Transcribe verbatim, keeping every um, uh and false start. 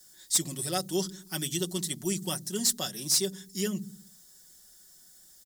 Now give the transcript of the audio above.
Segundo o relator, a medida contribui com a transparência e ambiente.